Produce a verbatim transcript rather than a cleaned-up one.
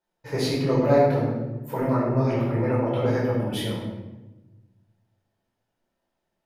Este ciclo Brayton fueron algunos de los primeros motores de propulsión.